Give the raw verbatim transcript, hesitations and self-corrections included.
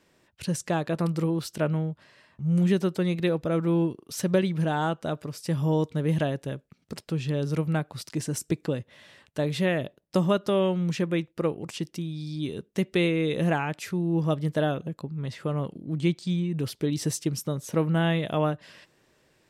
přeskákat na druhou stranu. Můžete to někdy opravdu sebelíp hrát a prostě hold nevyhrajete, protože zrovna kostky se spikly. Takže tohleto může být pro určitý typy hráčů, hlavně teda jako myšleno u dětí, dospělí se s tím snad srovnají, ale